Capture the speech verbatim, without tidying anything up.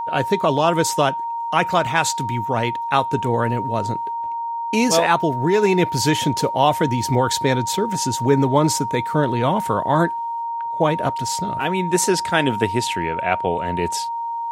I think a lot of us thought iCloud has to be right out the door, and it wasn't. Is well, Apple really in a position to offer these more expanded services when the ones that they currently offer aren't quite up to snuff? I mean, this is kind of the history of Apple and its